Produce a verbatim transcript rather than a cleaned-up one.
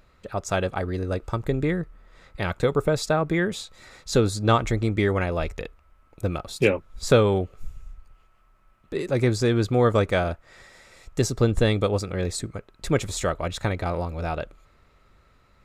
outside of I really like pumpkin beer and Oktoberfest style beers. So it's not drinking beer when I liked it the most. Yeah. So it, like it was, it was more of like a discipline thing, but wasn't really too much, too much of a struggle. I just kind of got along without it.